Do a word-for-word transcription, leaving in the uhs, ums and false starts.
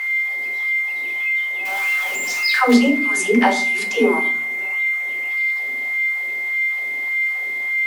Complete Musikarchiv Demo.